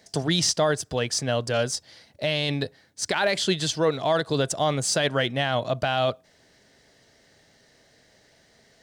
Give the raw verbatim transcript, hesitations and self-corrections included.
three starts Blake Snell does. And Scott actually just wrote an article that's on the site right now about